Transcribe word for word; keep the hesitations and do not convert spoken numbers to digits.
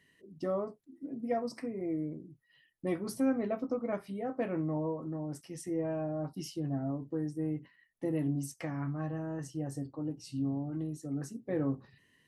Yo, digamos que me gusta también la fotografía, pero no, no es que sea aficionado pues de tener mis cámaras y hacer colecciones o algo así, pero